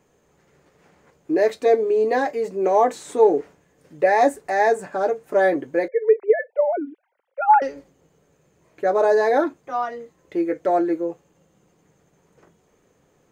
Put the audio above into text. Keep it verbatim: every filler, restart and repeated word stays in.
Next है Meena is not so dash as her friend, bracket में दिया टॉल, टॉल क्या बार आ जाएगा, टॉल, ठीक है टॉल लिखो।